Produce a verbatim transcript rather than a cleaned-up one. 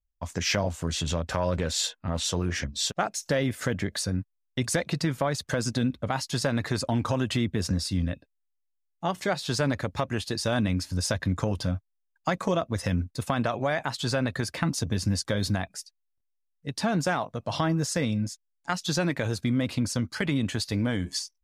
off-the-shelf versus autologous uh, solutions. That's Dave Fredrickson, Executive Vice President of AstraZeneca's Oncology Business Unit. After AstraZeneca published its earnings for the second quarter, I caught up with him to find out where AstraZeneca's cancer business goes next. It turns out that behind the scenes, AstraZeneca has been making some pretty interesting moves.